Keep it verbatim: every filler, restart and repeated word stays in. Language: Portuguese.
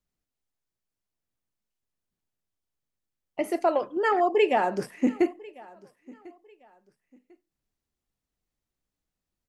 Aí você falou, não, obrigado.